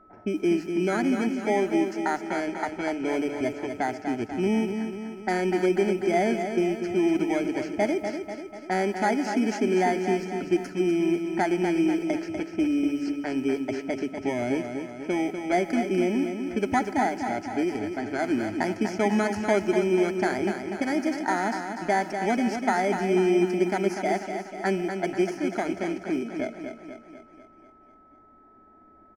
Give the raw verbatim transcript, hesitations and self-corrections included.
He is not even four weeks after, after I'm known as Let's Go Fast with me, and we're going to delve into the world of aesthetics and try to see the similarities between culinary expertise and the aesthetic world. So welcome Ian to the podcast. That's great. Thanks for having me. Thank you so much for giving me your time. Can I just ask that what inspired you to become a chef and a digital content creator?